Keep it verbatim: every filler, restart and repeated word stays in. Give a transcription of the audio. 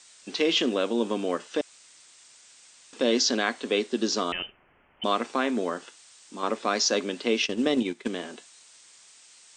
presentation level of a morph face and activate the design. Modify morph, modify segmentation menu command.